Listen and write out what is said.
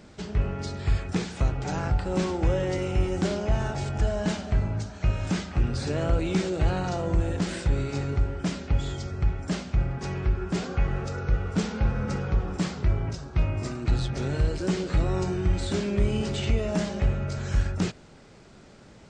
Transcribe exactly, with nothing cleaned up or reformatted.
If I pack away the laughter and tell you how it feels, and this burden come to meet you.